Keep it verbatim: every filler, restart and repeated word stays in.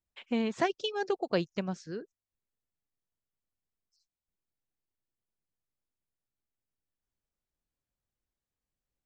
えー最近はどこか行ってます？